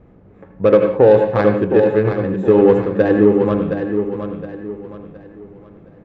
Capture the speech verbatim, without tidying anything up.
But of course times were different, and so was the value of money. Value of money. Value of money.